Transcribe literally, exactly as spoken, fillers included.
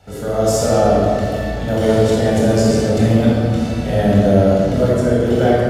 For us, uh, you know, we understand tennis is entertainment, and uh, we'd like to get back